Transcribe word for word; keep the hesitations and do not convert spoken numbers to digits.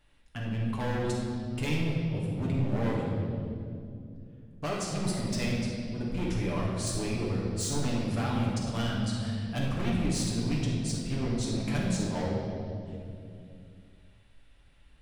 and had been called King of Woody Warren. But he was content with a patriarch sway over so many valiant clans, and previous to the regent's appearance in the council hall,